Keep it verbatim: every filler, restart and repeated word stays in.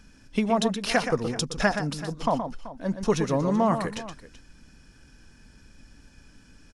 He wanted capital to patent the pump and put it on the market.